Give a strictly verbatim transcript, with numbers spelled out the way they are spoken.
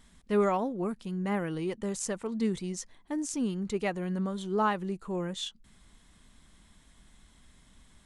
They were all working merrily at their several duties and singing together in the most lively chorus.